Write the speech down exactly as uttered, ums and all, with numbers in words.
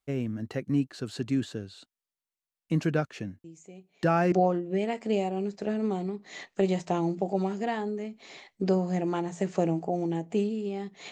Game and techniques of seducers. Introduction. Dice, Dive. Volver a criar a nuestros hermanos, pero ya estaban un poco más grandes. Dos hermanas se fueron con una tía.